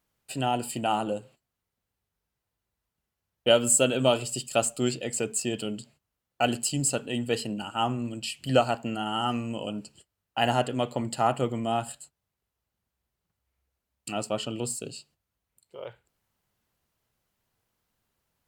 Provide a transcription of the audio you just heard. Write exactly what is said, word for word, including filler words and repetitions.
Finale, Finale. Wir haben es dann immer richtig krass durchexerziert und alle Teams hatten irgendwelche Namen und Spieler hatten Namen und einer hat immer Kommentator gemacht. Ja, das war schon lustig. Geil.